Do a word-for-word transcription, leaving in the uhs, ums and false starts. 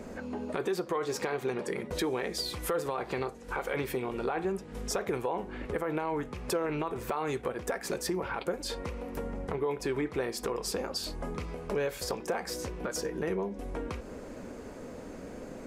But this approach is kind of limiting in two ways. First of all, I cannot have anything on the legend. Second of all, if I now return not a value but a text, let's see what happens. I'm going to replace total sales with some text, let's say label.